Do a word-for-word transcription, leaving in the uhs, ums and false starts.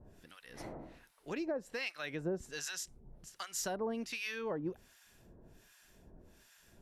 But no, it is. What do you guys think? Like, is this is this unsettling to you? Are you